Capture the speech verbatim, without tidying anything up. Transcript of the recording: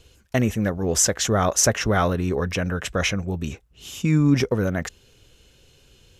anything that rules sexual, sexuality or gender expression will be huge over the next